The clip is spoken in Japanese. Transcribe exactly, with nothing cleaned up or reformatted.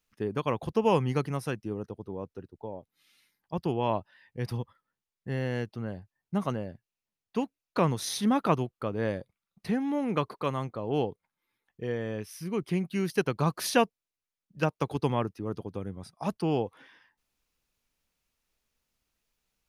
て、だから言葉を磨きなさいって言われたことがあったりとか、あとは、えっと、えっとね、なんかね、どっかの島かどっかで、天文学かなんかを、ええ、すごい研究してた学者だったこともあるって言われたことあります。あと